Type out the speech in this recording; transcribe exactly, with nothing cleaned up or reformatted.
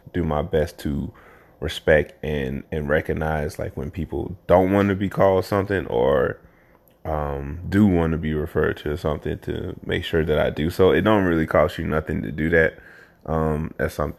do my best to respect and, and recognize like when people don't want to be called something or um, do want to be referred to something, to make sure that I do so. It don't really cost you nothing to do that. Um, that's some,